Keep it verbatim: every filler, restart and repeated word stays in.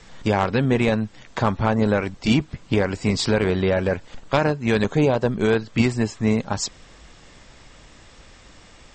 Yardım berýän kampanýalar diýip ýerli tinçler belliýärler. Gara ýöneki adam öz biznesini açyp